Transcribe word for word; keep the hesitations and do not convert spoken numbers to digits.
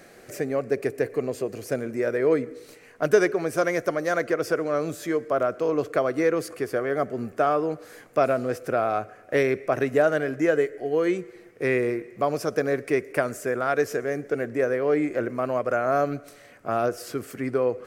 Señor, de que estés con nosotros en el día de hoy. Antes de comenzar en esta mañana, quiero hacer un anuncio para todos los caballeros que se habían apuntado para nuestra eh, parrillada en el día de hoy. Eh, vamos a tener que cancelar ese evento en el día de hoy. El hermano Abraham ha sufrido